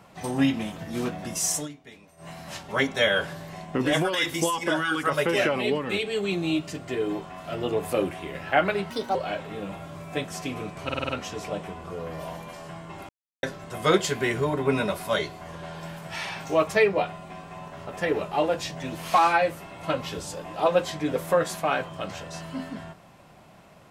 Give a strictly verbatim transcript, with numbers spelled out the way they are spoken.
believe me, you would be sleeping right there. It would be more like flopping around like a fish out of water. Maybe we need to do a little vote here. How many people, uh, you know, think Stephen punches like a girl? The vote should be who would win in a fight. Well, I'll tell you what. I'll tell you what. I'll let you do five punches. I'll let you do the first five punches.